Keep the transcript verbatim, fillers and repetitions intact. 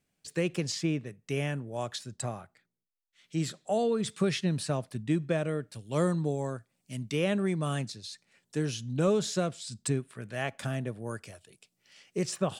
they can see that Dan walks the talk. He's always pushing himself to do better, to learn more, and Dan reminds us there's no substitute for that kind of work ethic. It's the